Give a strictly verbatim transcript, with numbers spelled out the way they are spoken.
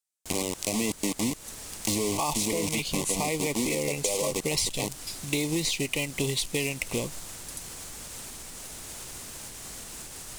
After making five appearances for Preston, Davies returned to his parent club.